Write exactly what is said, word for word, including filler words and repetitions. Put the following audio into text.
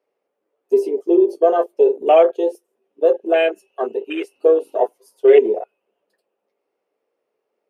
This includes one of the largest wetlands on the east coast of Australia.